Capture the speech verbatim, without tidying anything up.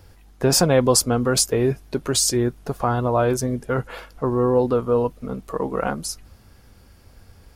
This enables member states to proceed to finalizing their rural development programs.